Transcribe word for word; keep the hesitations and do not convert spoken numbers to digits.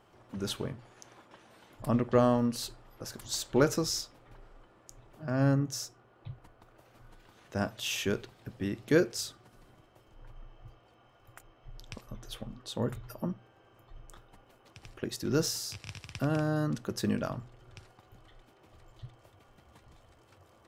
this way. Underground, let's go to splitters. And that should be good. Not this one, sorry, that one. Please do this and continue down.